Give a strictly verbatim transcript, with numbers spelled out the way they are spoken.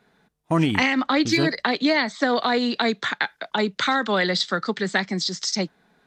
Honey? Um, I do it, it I, yeah, so I, I, I parboil it for a couple of seconds just to take